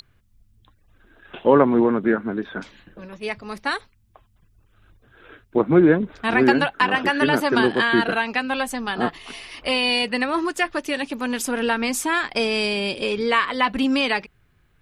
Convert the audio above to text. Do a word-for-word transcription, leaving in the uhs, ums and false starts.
Hola, muy buenos días, Melissa. Buenos días, ¿cómo está? Pues muy bien. Arrancando, muy bien. arrancando, la semana, arrancando la semana. Ah. Eh, tenemos muchas cuestiones que poner sobre la mesa. Eh, eh, la, la primera...